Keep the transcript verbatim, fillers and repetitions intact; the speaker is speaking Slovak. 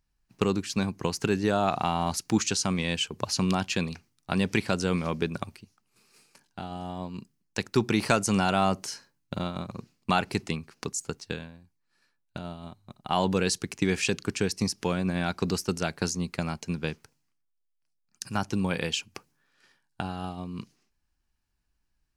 produkčného prostredia a spúšťa sa mi e-shop a som nadšený a neprichádzajú mi objednávky. A, tak tu prichádza na rád uh, marketing v podstate uh, alebo respektíve všetko, čo je s tým spojené, ako dostať zákazníka na ten web, na ten môj e-shop. Um,